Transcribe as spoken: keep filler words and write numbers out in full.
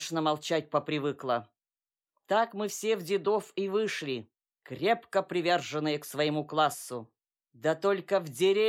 конечно, молчать попривыкла. Так мы все в дедов и вышли, крепко приверженные к своему классу. Да только в деревне